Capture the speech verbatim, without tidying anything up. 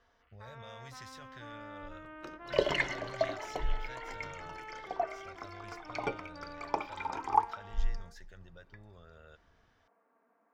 Ouais, bah oui, c'est sûr que euh, l'eau versée, en fait, euh, ça favorise pas euh, de faire des bateaux ultra légers, donc c'est comme des bateaux euh,